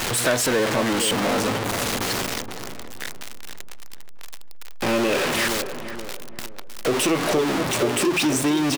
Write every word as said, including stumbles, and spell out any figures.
gösterse de yapamıyorsun bazen. Yani oturup oturup izleyince